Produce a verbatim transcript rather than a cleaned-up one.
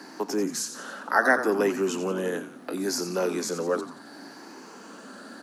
I got the Lakers winning against the Nuggets in the West.